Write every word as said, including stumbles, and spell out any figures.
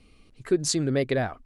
He couldn't seem to make it out.